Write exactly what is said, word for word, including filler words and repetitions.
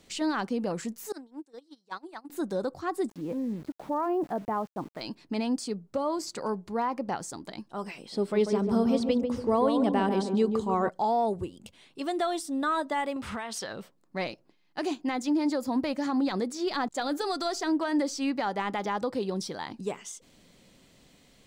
生啊可以表示自鸣得意、洋洋自得的夸自己。Mm. To crowing about something, meaning to boast or brag about something. Okay, so for example, he's been crowing about his new car all week, even though it's not that impressive. Right. OK, 那今天就从贝克汉姆养的鸡啊，讲了这么多相关的习语表达，大家都可以用起来。Yes.